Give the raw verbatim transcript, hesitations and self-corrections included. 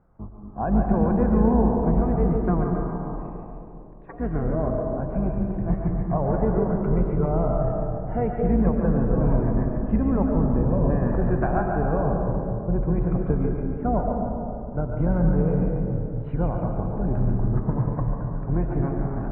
아니 저 어제도 그 형에 대한 입장을 챙겨줘요. 아 챙겨줄게. 아 어제도 그 동해 씨가 차에 기름이 없다면서 네. 기름을 넣고 온대요. 네. 그래서 나갔어요. 근데 동해 씨가 갑자기 형 나 미안한데 지갑 안 갖고 왔다 이러는 거예요. 동해 씨랑